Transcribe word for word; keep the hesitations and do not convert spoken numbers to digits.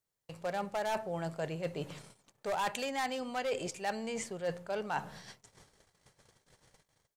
પરંપરા પૂર્ણ કરી હતી। તો આટલી નાની ઉંમરે ઇસ્લામની સૂરત કલમા